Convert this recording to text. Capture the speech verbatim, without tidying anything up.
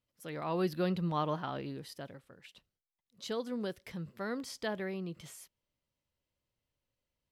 So you're always going to model how you stutter first. Children with confirmed stuttering need to